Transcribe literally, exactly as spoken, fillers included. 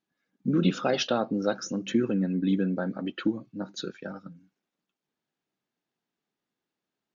Nur die Freistaaten Sachsen und Thüringen blieben beim Abitur nach zwölf Jahren.